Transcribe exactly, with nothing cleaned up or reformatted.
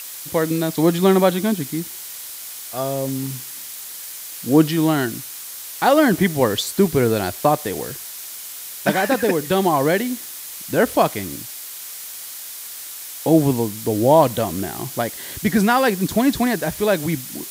part in that. So what'd you learn about your country, Keith? Um, what'd you learn? I learned people are stupider than I thought they were. Like, I thought they were dumb already. They're fucking over the, the wall dumb now. Like, because now, like, in twenty twenty, I feel like we